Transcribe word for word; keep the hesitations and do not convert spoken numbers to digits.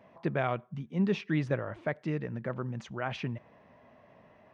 about the industries that are affected and the government's rationale